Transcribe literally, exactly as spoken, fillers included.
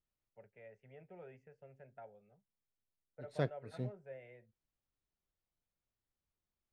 porque si bien tú lo dices, son centavos, ¿no? Pero cuando Exacto, sí. hablamos de